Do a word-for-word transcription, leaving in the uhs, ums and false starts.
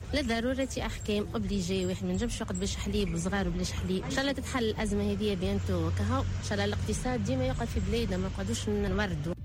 لضرورة أحكام أوبليجي واحد ما نجمش وقت باش حليب وصغار وبلاش حليب. إن شاء الله تتحل الأزمة هذه بيانتو كهو. إن شاء الله الاقتصاد ديما يقف في بلادنا ما نقعدوش نوردوا.